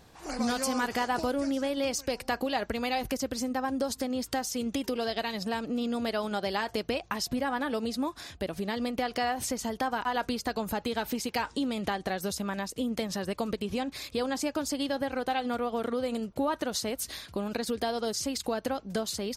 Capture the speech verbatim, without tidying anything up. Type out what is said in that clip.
Noche marcada por un nivel espectacular. Primera vez que se presentaban dos tenistas sin título de Grand Slam ni número uno de la A T P. Aspiraban a lo mismo, pero finalmente Alcaraz se saltaba a la pista con fatiga física y mental tras dos semanas intensas de competición y aún así ha conseguido derrotar al noruego Ruud en cuatro sets con un resultado de seis cuatro, dos seis